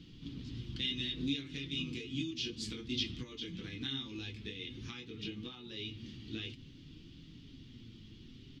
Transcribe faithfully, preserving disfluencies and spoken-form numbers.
And uh, we are having a huge strategic project right now, like the Hydrogen Valley, like